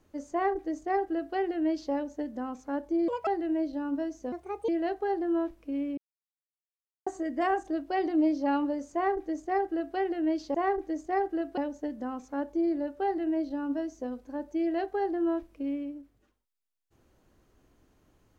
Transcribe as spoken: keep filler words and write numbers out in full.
Le sable, le sable, le poil de mes cheveux se dansera-t-il? Le poil de mes jambes se dansera-t-il? Le poil de mon cul se danse, le poil de mes jambes saute, saute, le poil de mes cheveux saute, saute, le poil se dansera-t-il? Le poil de mes jambes sautera-t-il? Le poil de mon cul.